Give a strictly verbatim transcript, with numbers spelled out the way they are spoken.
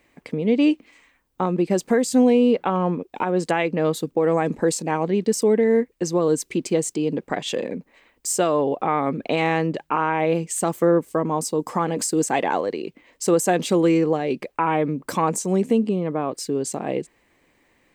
community. Um, because personally, um, I was diagnosed with borderline personality disorder as well as P T S D and depression. So, um, and I suffer from also chronic suicidality. So essentially, like, I'm constantly thinking about suicide.